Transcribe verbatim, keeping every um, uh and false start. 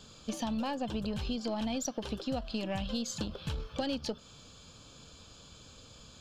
Isambaza video hizo wanaweza kufikiwa kirahisi, kwani